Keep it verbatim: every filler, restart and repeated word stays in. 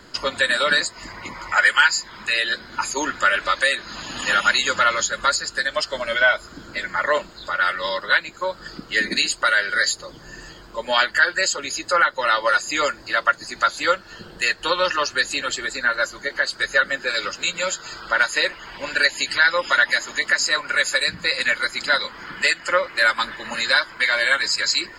contenedores, además del azul para el papel, el amarillo para los envases, tenemos como novedad el marrón para lo orgánico y el gris para el resto. Como alcalde solicito la colaboración y la participación de todos los vecinos y vecinas de Azuqueca, especialmente de los niños, para hacer un reciclado, para que Azuqueca sea un referente en el reciclado dentro de la mancomunidad Vega de Henares, y así